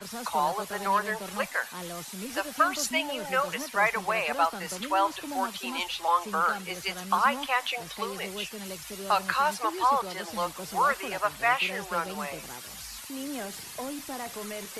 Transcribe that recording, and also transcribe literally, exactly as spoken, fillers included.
call of the northern flicker. The first thing you notice right away about this twelve to fourteen inch long bird is its eye-catching plumage. A cosmopolitan look worthy of a fashion runway.